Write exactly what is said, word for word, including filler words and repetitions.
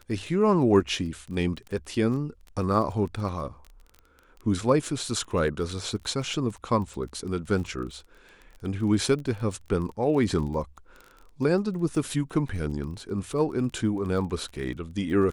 a Huron war chief named Etienne Anahotaha, whose life is described as a succession of conflicts and adventures, and who is said to have been always in luck, landed with a few companions and fell into an ambuscade of the Iroquois